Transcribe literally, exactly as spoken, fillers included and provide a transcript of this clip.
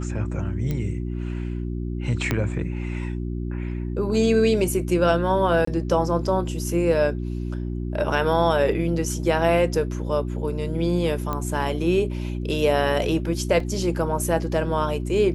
Certains, oui, et, et tu l'as fait. Oui, oui, oui, mais c'était vraiment euh, de temps en temps, tu sais, euh, euh, vraiment euh, une de cigarette pour, euh, pour une nuit, enfin ça allait. Et, euh, et petit à petit, j'ai commencé à totalement arrêter.